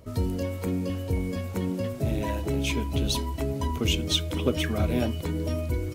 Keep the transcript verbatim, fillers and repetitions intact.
and it should just push its clips right in.